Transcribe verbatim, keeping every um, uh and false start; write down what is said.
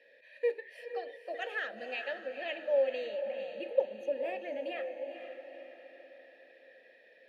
กูกูก็ถามมึงไงก็มึงเป็นเพื่อนกูนี่แหมนี่กูบอกมึงคนแรกเลยนะเนี่ย